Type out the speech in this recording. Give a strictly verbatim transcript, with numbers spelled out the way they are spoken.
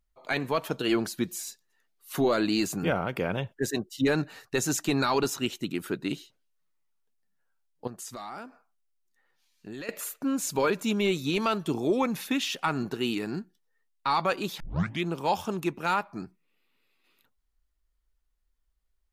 einen Wortverdrehungswitz vorlesen, ja, gerne, präsentieren. Das ist genau das Richtige für dich. Und zwar, letztens wollte mir jemand rohen Fisch andrehen, aber ich habe den Rochen gebraten.